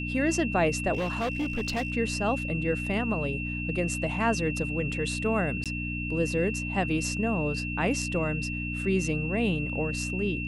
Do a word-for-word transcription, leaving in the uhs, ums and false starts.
Here is advice that will help you protect yourself and your family against the hazards of winter storms, blizzards, heavy snows, ice storms, freezing rain, or sleet.